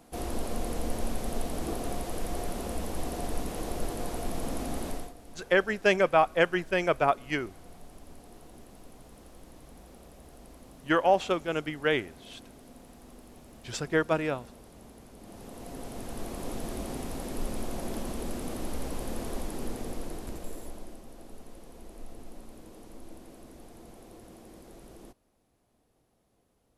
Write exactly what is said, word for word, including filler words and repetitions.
Everything about everything about you. You're also going to be raised, just like everybody else.